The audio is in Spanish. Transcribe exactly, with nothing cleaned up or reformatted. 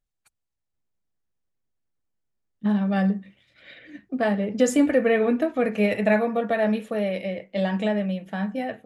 Ah, vale. Vale, yo siempre pregunto porque Dragon Ball para mí fue, eh, el ancla de mi infancia.